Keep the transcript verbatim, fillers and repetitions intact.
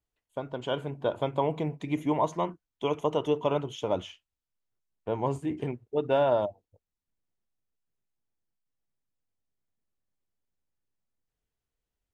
فانت مش عارف انت، فانت ممكن تيجي في يوم اصلا تقعد فتره طويله تقرر انت ما بتشتغلش. فاهم قصدي؟ الموضوع ده.